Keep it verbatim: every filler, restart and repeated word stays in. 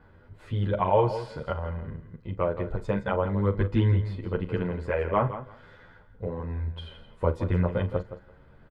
viel aus, ähm, über den Patienten aber nur bedingt über die Gerinnung selber. Und wollt ihr dem noch etwas